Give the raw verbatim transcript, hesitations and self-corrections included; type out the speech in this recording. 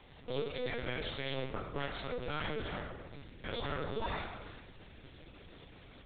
looking at that same recognizer and learn more.